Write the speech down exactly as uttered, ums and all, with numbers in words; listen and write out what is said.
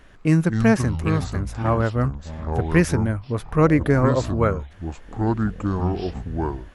In the present instance, however, the prisoner was prodigal of wealth.